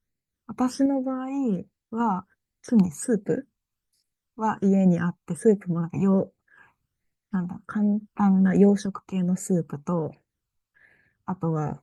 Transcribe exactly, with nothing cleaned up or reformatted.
私の場合は、常にスープは家にあって、スープもなんかよ、なんだ、簡単な洋食系のスープと、あとは、